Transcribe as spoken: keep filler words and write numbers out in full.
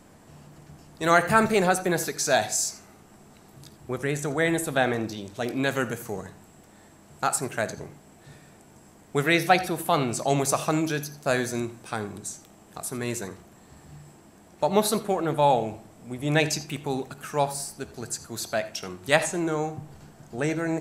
You know, our campaign has been a success. We've raised awareness of M N D like never before. That's incredible. We've raised vital funds, almost one hundred thousand pounds. That's amazing. But most important of all, we've united people across the political spectrum. Yes and no, Labour and the